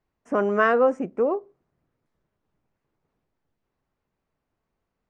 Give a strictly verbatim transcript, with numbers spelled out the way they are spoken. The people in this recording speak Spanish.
Son magos, ¿y tú?